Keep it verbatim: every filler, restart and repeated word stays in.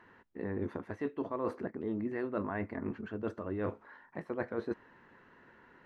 آه، ف- فسيبته خلاص، لكن الانجليزي هيفضل معاك يعني، مش مش هتقدر تغيره. هيساعدك في